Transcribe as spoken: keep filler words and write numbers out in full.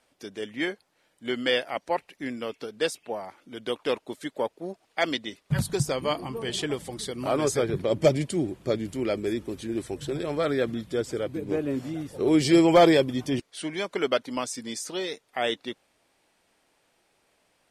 des lieux, le maire apporte une note d'espoir. Le docteur Kofi Kwaku Amédée. Est-ce que ça va empêcher le fonctionnement? Ah non, ça, pas, pas du tout. Pas du tout. La mairie continue de fonctionner. On va réhabiliter assez rapidement. Oui, on va réhabiliter. Soulignons que le bâtiment sinistré a été